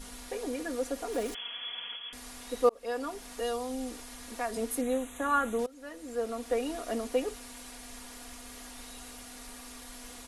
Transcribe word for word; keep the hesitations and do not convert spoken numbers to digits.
Bem-vinda, você também. Tipo, eu não... Eu, a gente se viu, sei lá, duas vezes. Eu não tenho... Eu não tenho...